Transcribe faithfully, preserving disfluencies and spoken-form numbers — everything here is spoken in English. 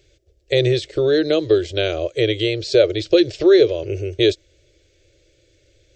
And his career numbers now in a Game seven, he's played in three of them. Mm-hmm. He has